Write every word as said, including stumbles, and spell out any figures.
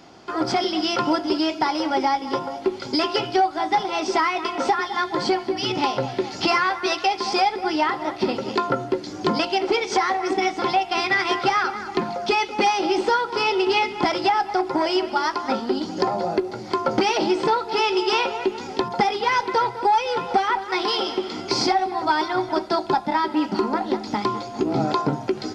उछल लिए, कूद लिए, ताली बजा लिए, लेकिन जो गजल है शायद इंशाअल्लाह मुझे उम्मीद है कि आप एक एक शेर को याद रखेंगे। लेकिन फिर चार मिसरे सुन ले, कहना है क्या कि बेहिस्सों के लिए दरिया तो कोई बात नहीं, बेहिस्सों के लिए दरिया तो कोई बात नहीं, शर्म वालों को तो कतरा भी भंवर लगता है।